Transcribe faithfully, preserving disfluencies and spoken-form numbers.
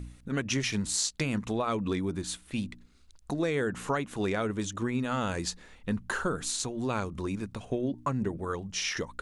The magician stamped loudly with his feet, glared frightfully out of his green eyes, and cursed so loudly that the whole underworld shook.